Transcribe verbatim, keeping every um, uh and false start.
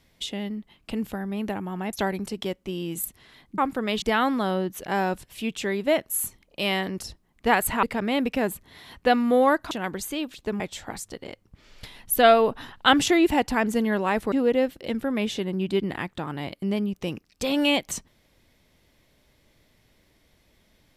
confirming that I'm on my starting to get these confirmation downloads of future events. And that's how to come in, because the more confirmation I received, the more I trusted it. So I'm sure you've had times in your life where intuitive information and you didn't act on it. And then you think, dang it.